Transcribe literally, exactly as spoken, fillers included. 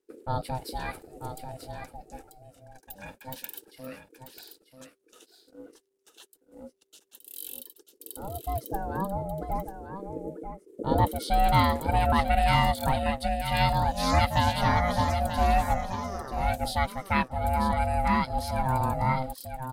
I'll try to share. I'll try to share. I'll have to see uh, any of my videos, my YouTube channel, it's F L Charters on YouTube. So you can search for Captain Leon, any of that, you'll see it all on that.